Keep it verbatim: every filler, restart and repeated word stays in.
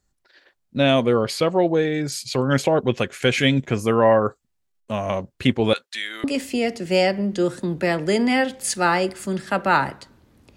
Now, there are several ways. So we're going to start with like fishing, because there are uh, people that do. Geführt werden durch einen Berliner Zweig von Chabad.